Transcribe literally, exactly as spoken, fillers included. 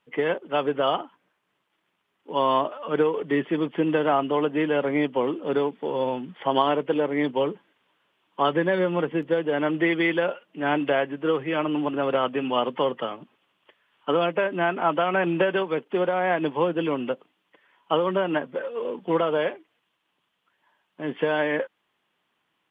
കവിത ഒരു D C ബുക്സിന്റെ ഒരു ആന്തോളജിയിൽ ഇറങ്ങിയപ്പോൾ, ഒരു സമാഹാരത്തിൽ ഇറങ്ങിയപ്പോൾ അതിനെ വിമർശിച്ച ജനം ടി വിയിൽ ഞാൻ രാജ്യദ്രോഹിയാണെന്ന് പറഞ്ഞ അവരാദ്യം വാർത്തോർത്താണ്. അതുമായിട്ട് ഞാൻ അതാണ് എൻ്റെ ഒരു വ്യക്തിപരമായ അനുഭവം ഇതിലുണ്ട്. അതുകൊണ്ട് തന്നെ കൂടാതെ